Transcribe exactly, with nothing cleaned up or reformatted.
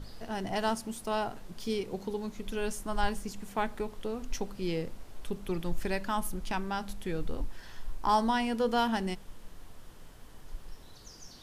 Hani Erasmus'taki okulumun kültür arasında neredeyse hiçbir fark yoktu. Çok iyi tutturdum. Frekans mükemmel tutuyordu. Almanya'da da hani